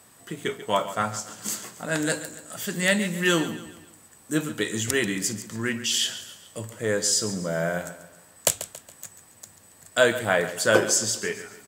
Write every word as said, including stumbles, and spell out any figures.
pick it up quite fast. And then the, I think the only real, the other bit is really, it's a bridge up here somewhere. Okay, so it's this bit.